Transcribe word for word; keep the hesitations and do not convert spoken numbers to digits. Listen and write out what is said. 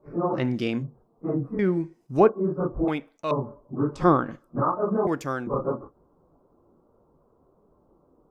endgame. And two, what is the point of return? Not of no return, but the